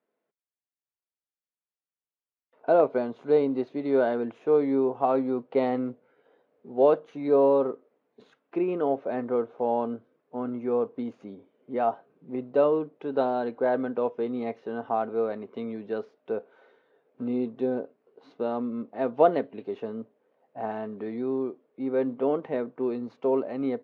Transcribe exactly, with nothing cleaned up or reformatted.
Hello friends, today in this video I will show you how you can watch your screen of Android phone on your P C. Yeah, without the requirement of any external hardware or anything, you just uh, need uh, some uh, one application, and you even don't have to install any